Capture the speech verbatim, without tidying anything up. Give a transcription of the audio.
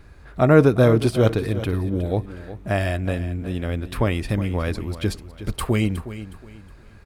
I know that they were just about to enter a war, and then, you know, in the twenties, Hemingway's, it was just between